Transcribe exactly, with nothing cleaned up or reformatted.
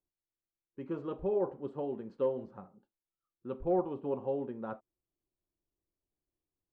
Because Laporte was holding Stone's hand. Laporte was the one holding that